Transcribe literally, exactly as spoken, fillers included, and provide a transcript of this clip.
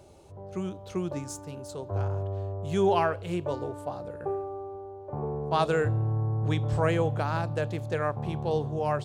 through, through these things, oh God. You are able, oh Father. Father, we pray, oh God, that if there are people who are